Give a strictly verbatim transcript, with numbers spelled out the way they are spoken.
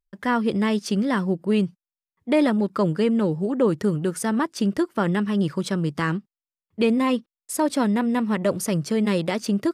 cao hiện nay chính là Hục Win. Đây là một cổng game nổ hũ đổi thưởng được ra mắt chính thức vào năm hai nghìn không trăm mười tám. Đến nay, sau tròn năm năm hoạt động, sảnh chơi này đã chính thức